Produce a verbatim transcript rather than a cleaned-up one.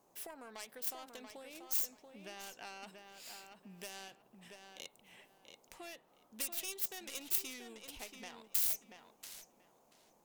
former Microsoft former employees, Microsoft employees that uh, that uh, that that put they changed them into keg mounts.